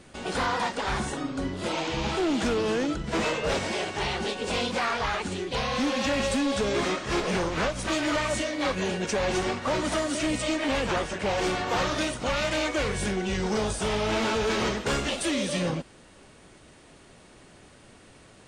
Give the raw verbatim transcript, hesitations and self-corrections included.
It's all that Dawson can. Okay. With a plan, we can change our lives today. You can change today. You don't have to spend your life sitting up in the trash. Homeless on the streets, giving handjobs for cash. Follow this plan and very soon you will say it's easy.